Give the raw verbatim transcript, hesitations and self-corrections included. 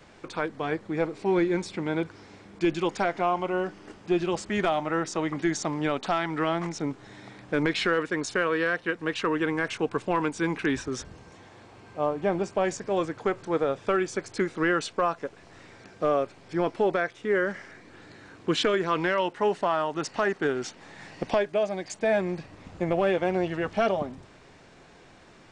Type bike. We have it fully instrumented, digital tachometer, digital speedometer, so we can do some, you know, timed runs and and make sure everything's fairly accurate and make sure we're getting actual performance increases. Uh, again, this bicycle is equipped with a thirty-six tooth rear sprocket. Uh, if you want to pull back here, we'll show you how narrow profile this pipe is. The pipe doesn't extend in the way of any of your pedaling.